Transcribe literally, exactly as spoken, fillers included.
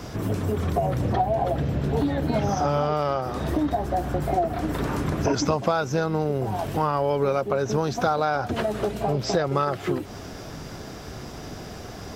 Ah, eles estão fazendo um, uma obra lá, parece que vão instalar um semáforo.